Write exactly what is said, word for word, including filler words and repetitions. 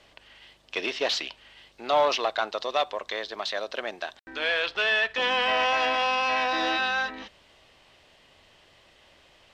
que dice así. No os la canto toda porque es demasiado tremenda. Desde que